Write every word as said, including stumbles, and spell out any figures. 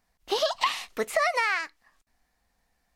嘿嘿，不错呢。